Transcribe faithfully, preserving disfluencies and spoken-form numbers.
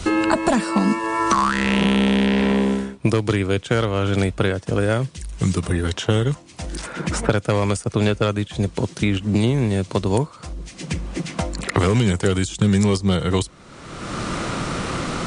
a prachom. Dobrý večer, vážení priatelia. Dobrý večer. Stretávame sa tu netradične po týždni, nie po dvoch. Veľmi netradične. Minule sme roz...